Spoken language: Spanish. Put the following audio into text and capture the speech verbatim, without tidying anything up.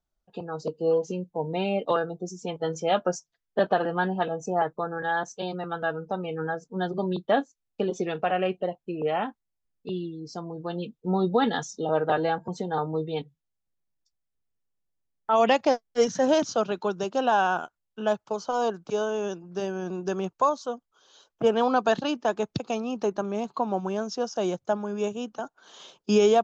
que no se quede sin comer. Obviamente si siente ansiedad, pues tratar de manejar la ansiedad con unas, eh, me mandaron también unas, unas gomitas que le sirven para la hiperactividad y son muy, bueni- muy buenas, la verdad le han funcionado muy bien. Ahora que dices eso, recordé que la, la esposa del tío de, de- de mi esposo tiene una perrita que es pequeñita y también es como muy ansiosa y está muy viejita y ella